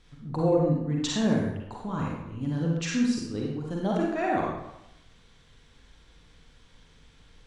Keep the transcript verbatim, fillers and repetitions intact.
Gordon returned quietly and unobtrusively with another girl.